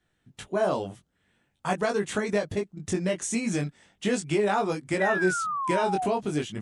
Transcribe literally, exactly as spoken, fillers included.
twelve. I'd rather trade that pick to next season. Just get out of the, get out of this, get out of the twelve position.